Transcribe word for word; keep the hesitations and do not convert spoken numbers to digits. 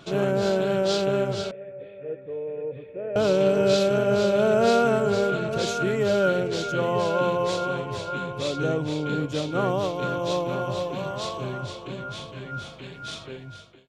کشتی نجات فله جناح